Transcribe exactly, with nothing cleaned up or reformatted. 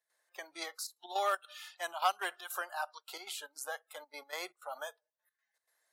can be explored in a hundred different applications that can be made from it.